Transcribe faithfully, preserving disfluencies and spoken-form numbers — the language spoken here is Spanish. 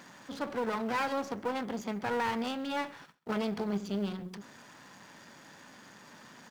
uso prolongado se pueden presentar la anemia o el entumecimiento.